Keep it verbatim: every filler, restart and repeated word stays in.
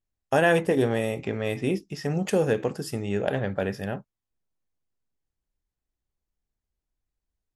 Ahora, viste que me, que me decís, hice muchos deportes individuales, me parece, ¿no?